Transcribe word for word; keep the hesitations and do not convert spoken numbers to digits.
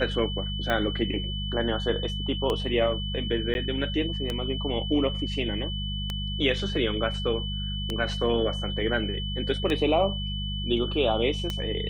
de software. O sea, lo que yo planeo hacer, este tipo sería, en vez de, de una tienda, sería más bien como una oficina, ¿no? Y eso sería un gasto, un gasto bastante grande. Entonces, por ese lado, digo que a veces eh,